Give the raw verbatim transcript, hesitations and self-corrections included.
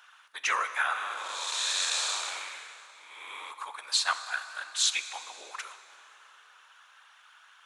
Majorican. Cook in the sampan and sleep on the water.